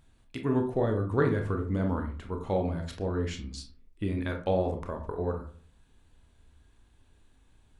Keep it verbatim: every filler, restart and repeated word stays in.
It would require a great effort of memory to recall my explorations in at all the proper order.